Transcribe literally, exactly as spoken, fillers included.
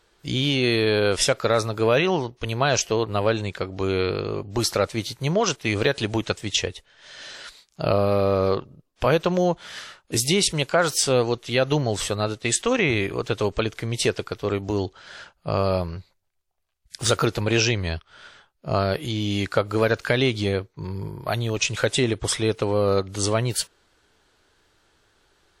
И всяко разно говорил, понимая, что Навальный как бы быстро ответить не может и вряд ли будет отвечать. Поэтому здесь, мне кажется, вот я думал все над этой историей вот этого политкомитета, который был в закрытом режиме. И, как говорят коллеги, они очень хотели после этого дозвониться